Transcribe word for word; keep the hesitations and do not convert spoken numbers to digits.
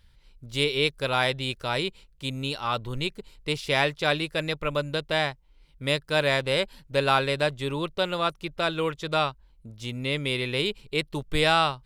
जे एह् कराए दी इकाई किन्नी आधुनिक ते शैल चाल्ली कन्नै प्रबंधत ऐ। में घरै दे दलालै दा जरूर धन्नवाद कीता लोड़चदा जि'न्नै मेरे लेई एह् तुप्पेआ।